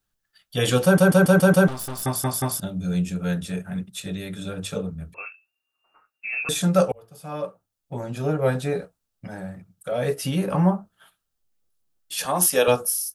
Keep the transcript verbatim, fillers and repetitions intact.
Ya Jota tabii tabii tabii tabii tabii. Bir oyuncu bence hani içeriye güzel çalım yapar. Dışında orta saha oyuncuları bence e, gayet iyi ama şans yarat